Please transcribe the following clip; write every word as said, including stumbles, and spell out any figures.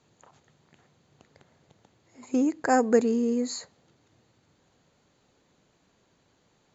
вика бриз